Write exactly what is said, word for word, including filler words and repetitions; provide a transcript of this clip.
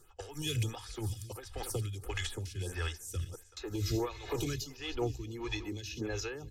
Romuald Marceau, responsable de production chez Laseris. C'est des joueurs donc automatisés donc au niveau des, des machines laser.